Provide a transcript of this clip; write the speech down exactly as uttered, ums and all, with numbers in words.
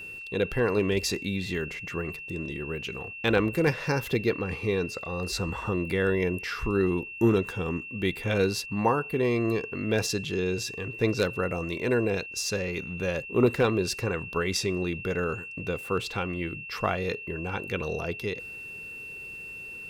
It apparently makes it easier to drink than the original. And I'm going to have to get my hands on some Hungarian True Unicum because marketing messages and things I've read on the internet say that Unicum is kind of bracingly bitter. The first time you try it, you're not going to like it.